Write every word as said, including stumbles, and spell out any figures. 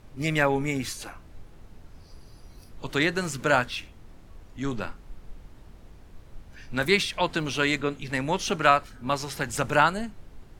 nie miało miejsca. Oto jeden z braci, Juda, na wieść o tym, że jego, ich najmłodszy brat ma zostać zabrany